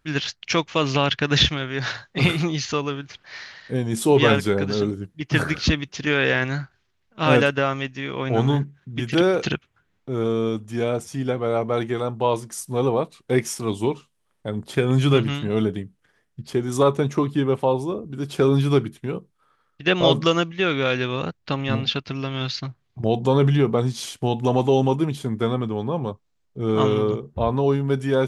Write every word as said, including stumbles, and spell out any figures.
Bilir. Çok fazla arkadaşım övüyor. En iyisi olabilir. En iyisi o Bir bence, yani öyle arkadaşım diyeyim. bitirdikçe bitiriyor yani. Evet. Hala devam ediyor oynamaya. Onun bir Bitirip de bitirip. e, D L C ile beraber gelen bazı kısımları var. Ekstra zor. Yani challenge'ı Hı da hı. bitmiyor, öyle diyeyim. İçeri zaten çok iyi ve fazla. Bir de challenge'ı da bitmiyor. Bir de Ben modlanabiliyor galiba. Tam yanlış hatırlamıyorsam. modlanabiliyor. Ben hiç modlamada olmadığım için denemedim onu ama e, Anladım. ana oyun ve